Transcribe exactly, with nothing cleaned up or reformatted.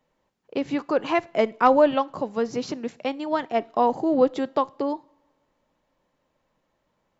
if you could have an hour long conversation with anyone at all who would you talk to